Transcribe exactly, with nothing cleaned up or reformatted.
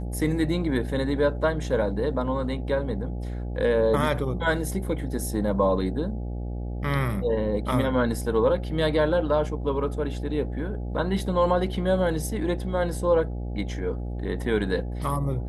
senin dediğin gibi fen edebiyattaymış herhalde. Ben ona denk gelmedim. Ee, Ha, biz doğru. mühendislik fakültesine bağlıydı. Hmm, Ee, kimya anladım. mühendisleri olarak. Kimyagerler daha çok laboratuvar işleri yapıyor. Ben de işte normalde kimya mühendisi üretim mühendisi olarak geçiyor e, teoride. Anladım.